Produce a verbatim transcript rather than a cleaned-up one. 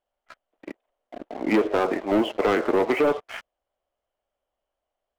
iestādīt mūsu projektu robežās.